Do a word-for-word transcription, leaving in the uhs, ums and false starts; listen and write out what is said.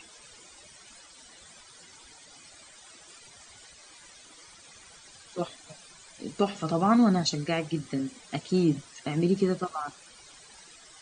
تحفة. تحفة طبعا، وانا هشجعك جدا اكيد. اعملي كده طبعا.